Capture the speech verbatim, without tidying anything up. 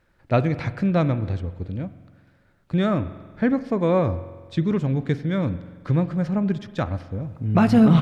나중에 다 큰 다음에 한번 다시 왔거든요. 그냥 해벽사가 지구를 정복했으면 그만큼의 사람들이 죽지 않았어요. 음. 맞아요.